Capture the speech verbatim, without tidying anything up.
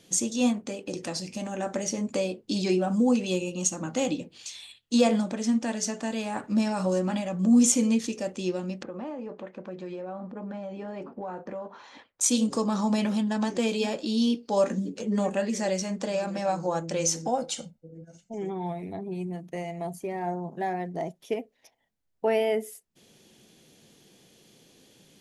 siguiente, el caso es que no la presenté y yo iba muy bien en esa materia. Y al no presentar esa tarea me bajó de manera muy significativa mi promedio, porque pues yo llevaba un promedio de cuatro, cinco más o menos en la materia y por no realizar esa entrega me bajó a tres ocho. No, imagínate, demasiado. La verdad es que, pues,